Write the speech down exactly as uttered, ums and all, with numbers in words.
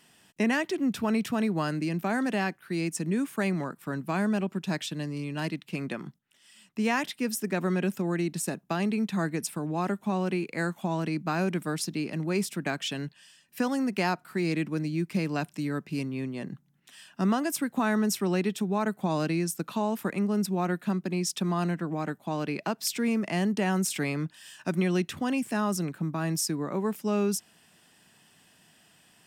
Enacted in twenty twenty-one, the Environment Act creates a new framework for environmental protection in the United Kingdom. The Act gives the government authority to set binding targets for water quality, air quality, biodiversity, and waste reduction, filling the gap created when the U K left the European Union. Among its requirements related to water quality is the call for England's water companies to monitor water quality upstream and downstream of nearly twenty thousand combined sewer overflows,